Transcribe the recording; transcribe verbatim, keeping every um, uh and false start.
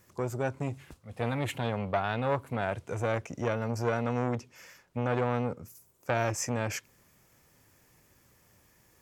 kozgatni, amit én nem is nagyon bánok, mert ezek jellemzően amúgy nagyon felszínes